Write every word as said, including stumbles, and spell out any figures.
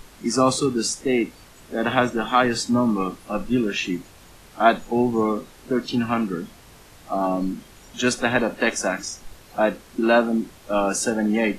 is also the state that has the highest number of dealerships at over thirteen hundred, um, just ahead of Texas at eleven seventy-eight.